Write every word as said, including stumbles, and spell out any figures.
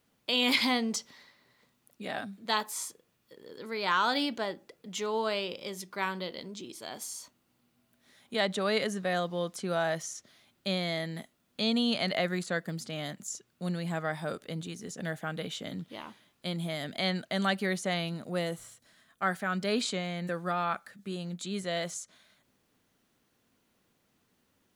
And yeah, that's reality, but joy is grounded in Jesus. Yeah, joy is available to us in any and every circumstance when we have our hope in Jesus and our foundation yeah. in him. And and like you were saying, with our foundation, the rock being Jesus,